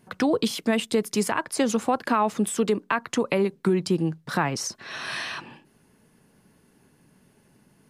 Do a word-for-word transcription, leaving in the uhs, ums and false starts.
Du, ich möchte jetzt diese Aktie sofort kaufen zu dem aktuell gültigen Preis.